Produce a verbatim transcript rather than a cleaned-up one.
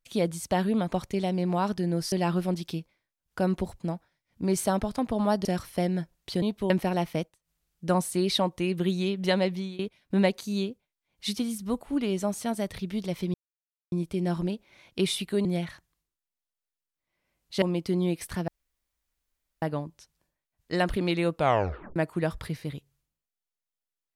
Ce qui a disparu m'importait la mémoire de nos seuls à revendiquer. Comme pour non, mais c'est important pour moi de faire femme, pionnier pour me faire la fête. Danser, chanter, briller, bien m'habiller, me maquiller. J'utilise beaucoup les anciens attributs de la féminité normée et je suis connière. J'aime mes tenues extravagantes. L'imprimé léopard, ma couleur préférée.